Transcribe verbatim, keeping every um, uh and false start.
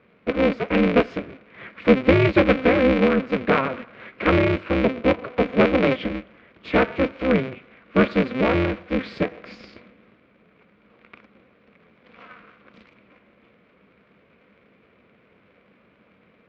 and listen, for these are the very words of God, coming from the book of Revelation, chapter three, verses one through six.